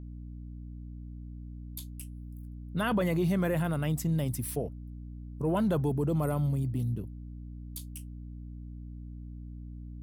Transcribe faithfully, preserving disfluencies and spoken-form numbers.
N'agbanyeghị ihe mere ha na nineteen ninety-four, Rwanda bụ obodo mara mma ibi ndụ.